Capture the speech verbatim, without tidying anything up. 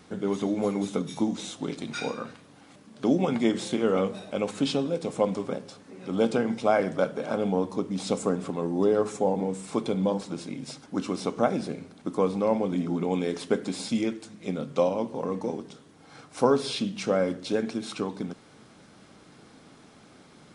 There was a woman with a goose waiting for her. The woman gave Sarah an official letter from the vet. The letter implied that the animal could be suffering from a rare form of foot and mouth disease, which was surprising because normally you would only expect to see it in a dog or a goat. First, she tried gently stroking the